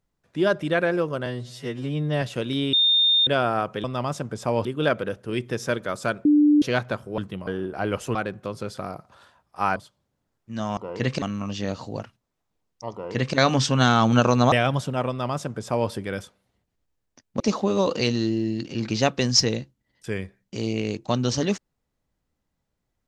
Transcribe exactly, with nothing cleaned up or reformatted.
Te iba a tirar algo con Angelina Jolie. Era pelota más, empezaba la película, pero estuviste cerca. O sea, llegaste a jugar último, al, a los últimos, entonces a... a... No, okay. ¿Crees que no, no llegué a jugar? Okay. ¿Crees que hagamos una, una ronda más? Que hagamos una ronda más, empezá vos si querés. Este juego, el, el que ya pensé, sí. eh, cuando salió